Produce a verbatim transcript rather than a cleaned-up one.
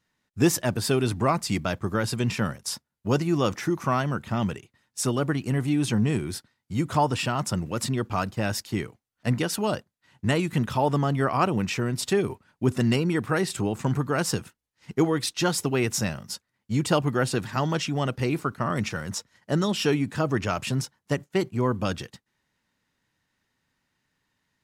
This episode is brought to you by Progressive Insurance. Whether you love true crime or comedy, celebrity interviews or news, you call the shots on what's in your podcast queue. And guess what? Now you can call them on your auto insurance too with the Name Your Price tool from Progressive. It works just the way it sounds. You tell Progressive how much you want to pay for car insurance, and they'll show you coverage options that fit your budget.